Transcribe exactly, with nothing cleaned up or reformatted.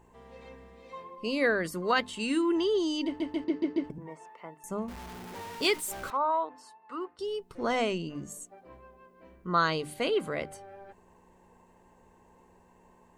Here's what you need, Miss Pencil. It's called Spooky Plays. My favorite